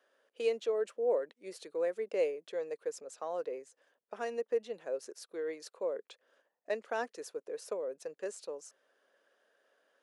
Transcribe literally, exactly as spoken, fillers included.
He and George Ward used to go every day during the Christmas holidays behind the pigeon house at Squeery's Court and practice with their swords and pistols.